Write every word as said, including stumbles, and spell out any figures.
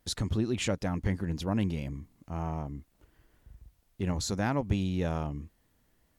just completely shut down Pinkerton's running game. Um, you know, so that'll be um,